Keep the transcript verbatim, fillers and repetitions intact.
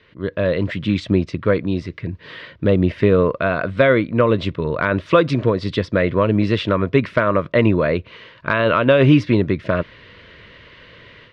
uh, introduced me to great music and made me feel uh, very knowledgeable. And Floating Points has just made one, a musician I'm a big fan of anyway, and I know he's been a big fan.